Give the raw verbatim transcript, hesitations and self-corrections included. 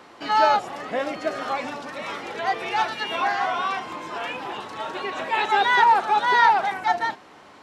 Just, Haley, just right here. Get your guys up top, up top!